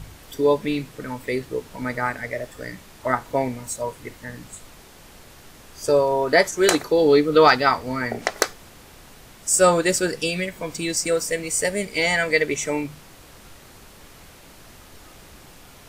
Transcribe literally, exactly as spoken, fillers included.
two of me, put it on Facebook. Oh my god, I got a twin. Or I cloned myself, it depends. So that's really cool, even though I got one. So this was Eamon from T U C O seventy-seven, and I'm gonna be showing